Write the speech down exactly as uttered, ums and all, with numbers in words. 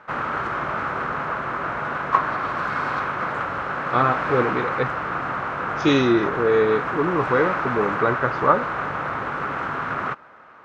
Ah, bueno, mira, es, si eh, uno lo juega como en plan casual,